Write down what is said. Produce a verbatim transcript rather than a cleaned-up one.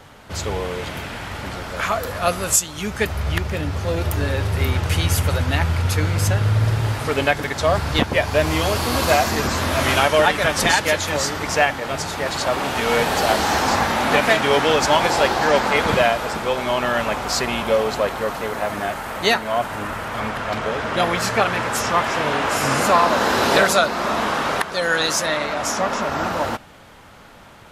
stores and things like that. How, uh, let's see, you could you could include the, the piece for the neck too, you said? For the neck of the guitar? Yeah. Yeah, then the only thing with that is, I mean, I've already done some sketches. Exactly, I've done some sketches how we can do it. It's, um, it's definitely okay. doable as long as like you're okay with that as a building owner and like the city goes, like you're okay with having that yeah. coming off. And I'm, I'm good. No, we just got to make it structurally solid. There's a, there is a, a structural member.